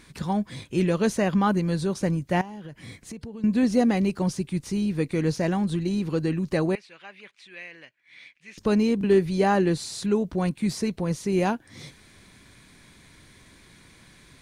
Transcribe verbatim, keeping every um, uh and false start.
Macron et le resserrement des mesures sanitaires, c'est pour une deuxième année consécutive que le Salon du livre de l'Outaouais sera virtuel. Disponible via le slow point q c point c a,